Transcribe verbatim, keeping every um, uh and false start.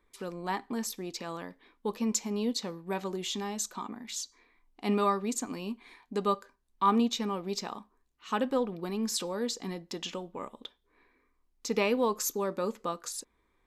relentless retailer will continue to revolutionize commerce. And more recently, the book Omnichannel Retail: How to Build Winning Stores in a Digital World. Today, we'll explore both books